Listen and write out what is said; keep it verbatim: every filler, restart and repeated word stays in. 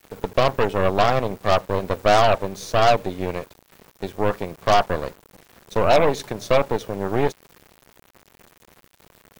that the bumpers are aligning properly and the valve inside the unit is working properly. So always consult this when you're re